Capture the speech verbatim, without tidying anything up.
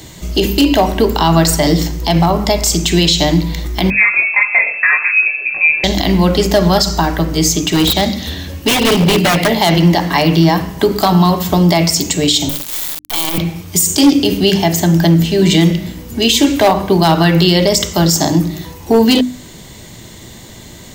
If we talk to ourselves about that situation and and what is the worst part of this situation, we will be better having the idea to come out from that situation. And still, if we have some confusion, we should talk to our dearest person who will